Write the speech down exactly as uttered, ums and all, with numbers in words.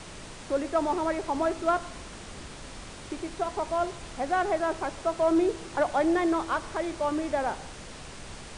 চলিত মহামাৰীৰ সময়ছোৱাত চিকিৎসকসকল হেজাৰ হেজাৰ স্বাস্থ্যকৰ্মী আৰু অন্যান্য আগশাৰীৰ কৰ্মীৰ দ্বাৰা